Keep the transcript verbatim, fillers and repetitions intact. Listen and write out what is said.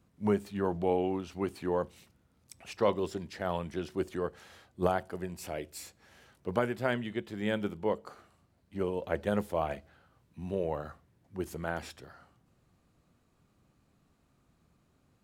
with your woes, with your struggles and challenges, with your lack of insights. But by the time you get to the end of the book, you'll identify more with the Master.